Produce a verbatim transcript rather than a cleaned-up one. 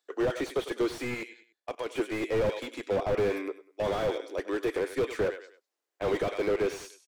We were actually supposed to go see a bunch of the A L P people out in Long Island. Like, we were taking a field trip, and we got the notice